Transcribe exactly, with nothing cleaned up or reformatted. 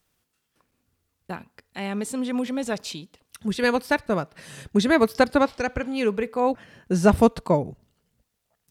Tak a já myslím, že můžeme začít. Můžeme odstartovat. Můžeme odstartovat teda první rubrikou Za fotkou.